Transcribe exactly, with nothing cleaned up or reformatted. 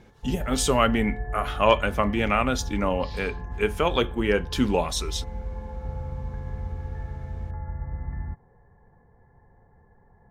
Yeah, so I mean, uh, I'll- if I'm being honest, you know, it it felt like we had two losses.